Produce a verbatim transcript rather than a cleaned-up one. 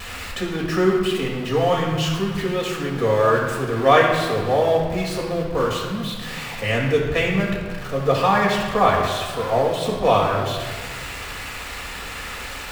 To the troops enjoin scrupulous regard for the rights of all peaceable persons and the payment of the highest price for all supplies,